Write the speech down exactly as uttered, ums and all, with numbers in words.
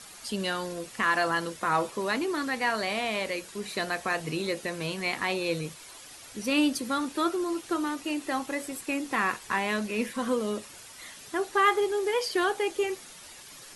Tinha um cara lá no palco animando a galera e puxando a quadrilha também, né? Aí ele, gente, vamos todo mundo tomar um quentão pra se esquentar. Aí alguém falou, o padre não deixou ter quentão.